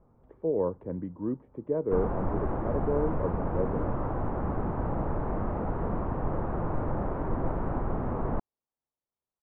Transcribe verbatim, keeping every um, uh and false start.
four can be grouped together under the category of resonance.